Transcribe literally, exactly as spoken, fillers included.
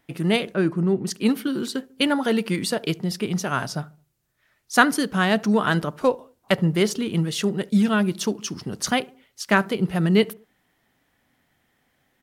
regional og økonomisk indflydelse end om religiøse og etniske interesser. Samtidig peger du og andre på, at den vestlige invasion af Irak i to tusind og tre skabte en permanent